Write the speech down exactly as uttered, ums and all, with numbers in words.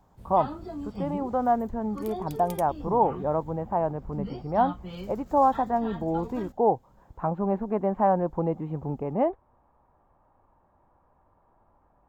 컴 조쌤이 묻어나는 편지 담당자 앞으로 여러분의 사연을 보내주시면 에디터와 사장이 모두 읽고 방송에 소개된 사연을 보내주신 분께는